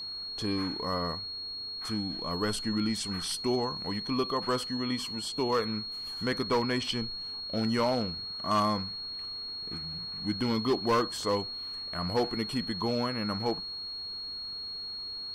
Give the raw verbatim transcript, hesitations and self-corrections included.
to uh, to uh, Rescue, Release, and Restore, or you can look up Rescue, Release, and Restore and make a donation on your own. Um, we're doing good work, so I'm hoping to keep it going, and I'm hoping